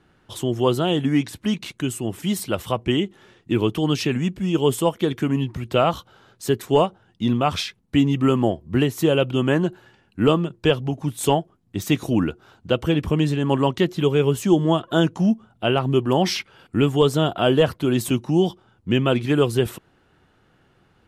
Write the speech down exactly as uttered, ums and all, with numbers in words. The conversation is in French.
son voisin et lui explique que son fils l'a frappé. Il retourne chez lui puis il ressort quelques minutes plus tard. Cette fois, il marche péniblement. Blessé à l'abdomen, l'homme perd beaucoup de sang et s'écroule. D'après les premiers éléments de l'enquête, il aurait reçu au moins un coup à l'arme blanche. Le voisin alerte les secours, mais malgré leurs efforts,